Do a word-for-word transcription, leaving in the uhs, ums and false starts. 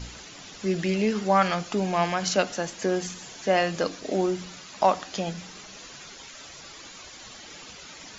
We believe one or two mama shops are still sell the old odd can.